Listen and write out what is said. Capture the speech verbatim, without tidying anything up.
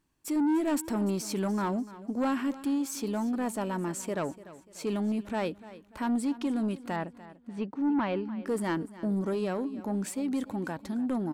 जोंनि राजथावनि शिलंआव गुवाहाटी शिलं राजालामा सेराव शिलंनिफ्राय थामजि किल'मिटार जिगु माइल गोजान उमरइयाव गंसे बिरखं गाथोन दङ।